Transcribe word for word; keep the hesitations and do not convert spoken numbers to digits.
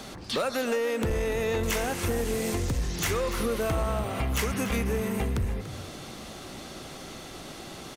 बदले में मैं तेरे जो खुदा खुद भी दे।